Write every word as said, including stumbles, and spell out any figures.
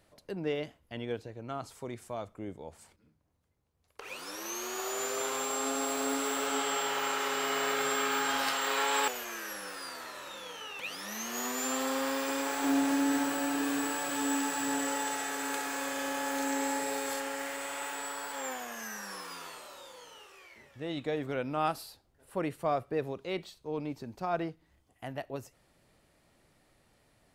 in there, and you're going to take a nice forty-five groove off. There you go, you've got a nice forty-five beveled edge, all neat and tidy, and that was